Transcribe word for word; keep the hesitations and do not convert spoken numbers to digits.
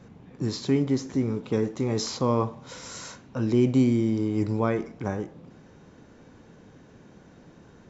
the strangest thing okay I think I saw a lady in white like